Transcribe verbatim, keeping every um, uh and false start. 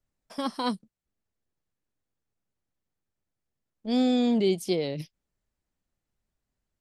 哈哈，嗯，理解。